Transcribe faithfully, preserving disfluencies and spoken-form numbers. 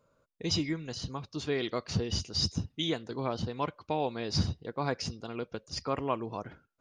Esikümnesse mahtus veel kaks eestlast, viienda koha sai Mark Paomees ja kaheksandana lõpetas Karla Luhar.